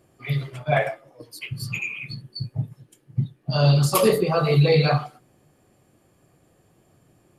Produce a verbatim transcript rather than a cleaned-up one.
أما بعد نستضيف في هذه الليلة